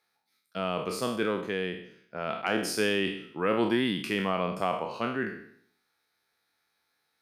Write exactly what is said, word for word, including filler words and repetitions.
uh, but some did okay. Uh, I'd say Rebel D came out on top one hundred